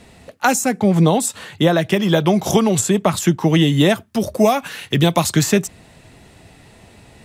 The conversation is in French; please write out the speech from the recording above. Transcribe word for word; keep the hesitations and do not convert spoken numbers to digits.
à sa convenance et à laquelle il a donc renoncé par ce courrier hier. Pourquoi ? Eh bien parce que cette